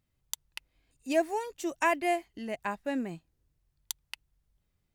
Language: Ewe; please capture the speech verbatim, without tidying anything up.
Yevu ŋutsu aɖe le aƒe me.